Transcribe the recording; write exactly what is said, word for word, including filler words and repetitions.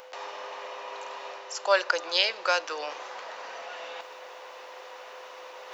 сколько дней в году